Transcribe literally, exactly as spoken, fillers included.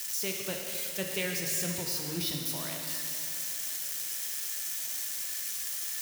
sick, but that there's a simple solution for it.